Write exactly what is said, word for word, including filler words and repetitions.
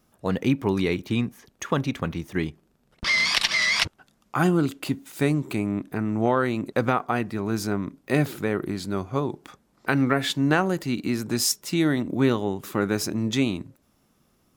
on April the eighteenth, twenty twenty-three. I will keep thinking and worrying about idealism if there is no hope, and rationality is the steering wheel for this engine.